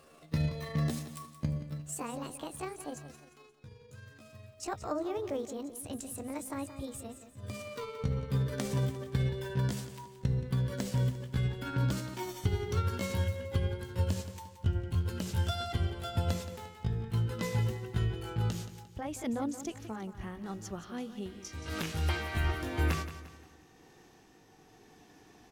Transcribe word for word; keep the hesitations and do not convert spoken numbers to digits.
So let's get started. Chop all your ingredients into similar sized pieces. Place a non-stick frying pan onto a high heat.